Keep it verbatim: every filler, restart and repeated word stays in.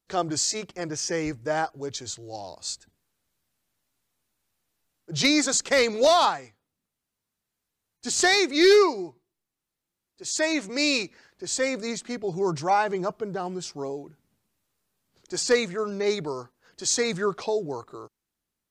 come to seek and to save that which is lost. Jesus came, why? To save you. To save me. To save these people who are driving up and down this road. To save your neighbor. To save your coworker.